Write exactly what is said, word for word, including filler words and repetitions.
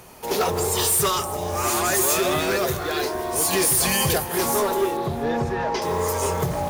La petite ça. Ah, c'est là. C'est sûr. Qu'à présent,